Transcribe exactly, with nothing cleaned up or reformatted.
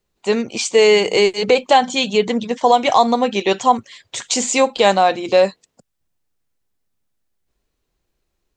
ettim, işte e, beklentiye girdim gibi falan bir anlama geliyor. Tam Türkçesi yok yani haliyle.